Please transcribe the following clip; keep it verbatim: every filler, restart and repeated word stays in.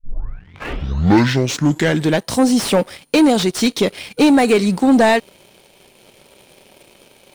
L'agence locale de la transition énergétique et Magali Gondal.